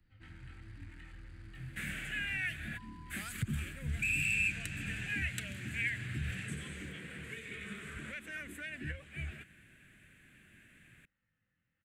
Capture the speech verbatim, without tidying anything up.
What's out in front of you?